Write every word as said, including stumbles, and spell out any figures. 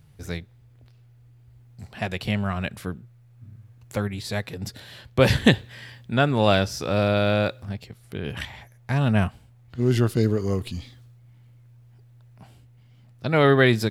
because they had the camera on it for thirty seconds. But nonetheless, uh, like if, uh, I don't know. Who was your favorite Loki? I know everybody's